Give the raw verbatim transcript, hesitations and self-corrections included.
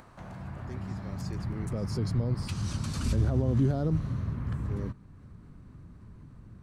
I think he's about six months. About six months. And how long have you had him? For